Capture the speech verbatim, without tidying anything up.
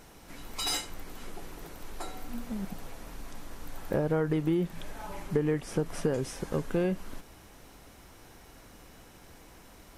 error D B delete success. Okay,